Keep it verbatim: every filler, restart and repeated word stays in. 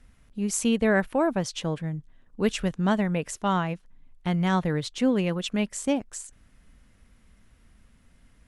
You see, there are four of us children, which with mother makes five, and now there is Julia, which makes six.